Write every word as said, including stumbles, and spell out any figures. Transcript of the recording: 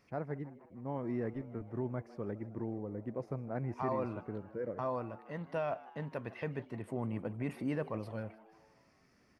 مش عارف اجيب نوع ايه، اجيب برو ماكس ولا اجيب برو ولا اجيب اصلا انهي سيريس هقول وكده، لك انت ايه رايك؟ هقول لك انت انت بتحب التليفون يبقى كبير في ايدك ولا صغير؟